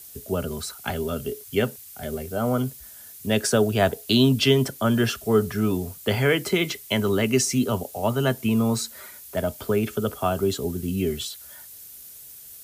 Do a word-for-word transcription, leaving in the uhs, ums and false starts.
recuerdos. I love it. Yep, I like that one. Next up, we have Agent underscore Drew. The heritage and the legacy of all the Latinos that have played for the Padres over the years.